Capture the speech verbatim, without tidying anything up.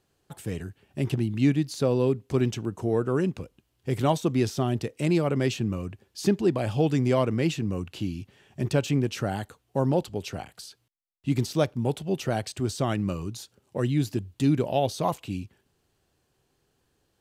fader and can be muted, soloed, put into record, or input. It can also be assigned to any automation mode simply by holding the automation mode key and touching the track or multiple tracks. You can select multiple tracks to assign modes, or use the Do to All soft key